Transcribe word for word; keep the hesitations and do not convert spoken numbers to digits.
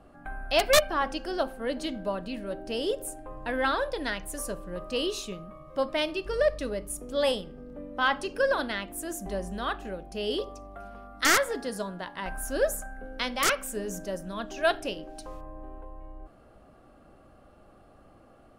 Every particle of rigid body rotates around an axis of rotation perpendicular to its plane. Particle on axis does not rotate as it is on the axis, and axis does not rotate.